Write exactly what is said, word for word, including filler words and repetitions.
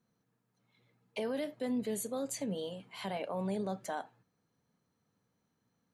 It would have been visible to me had I only looked up.